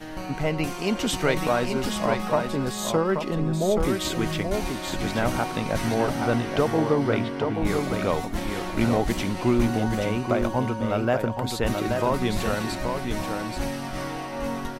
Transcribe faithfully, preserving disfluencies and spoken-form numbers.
Impending interest rate rises are prompting a surge in mortgage switching, which is now happening at more than double the rate a year ago. Remortgaging grew in May by one hundred eleven percent in volume terms.